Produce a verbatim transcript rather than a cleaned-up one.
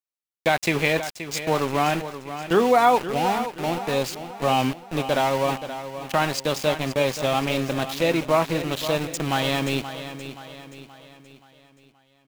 Got two hits, scored a run, threw out Juan Montes from Nicaragua, trying to steal second base. So, I mean, the Machete brought his machete to Miami.